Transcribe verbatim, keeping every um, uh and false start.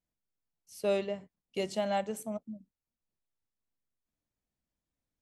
Söyle. Geçenlerde sana